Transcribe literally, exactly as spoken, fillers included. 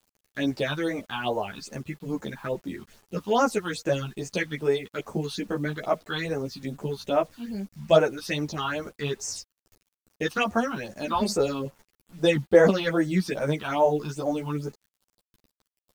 and gathering allies and people who can help you. The Philosopher's Stone is technically a cool super mega upgrade unless you do cool stuff, mm-hmm. but at the same time, it's it's not permanent. And mm-hmm. also, they barely ever use it. I think Owl is the only one who's...